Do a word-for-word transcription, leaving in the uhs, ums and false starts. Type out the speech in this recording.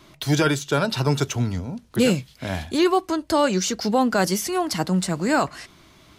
두 자리 숫자는 자동차 종류. 그죠? 네. 네. 일 번부터 육십구 번까지 승용 자동차고요.